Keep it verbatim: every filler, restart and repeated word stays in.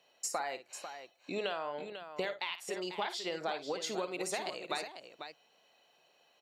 like, like you know, you know, they're asking me questions like, "What you want me to say?" Like.